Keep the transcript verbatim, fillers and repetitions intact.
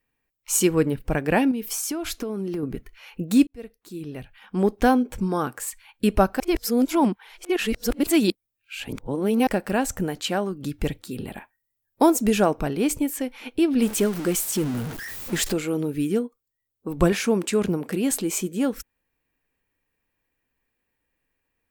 Сегодня в программе все, что он любит. Гиперкиллер, мутант Макс. И пока как раз к началу гиперкиллера. Он сбежал по лестнице и влетел в гостиную. И что же он увидел? В большом черном кресле сидел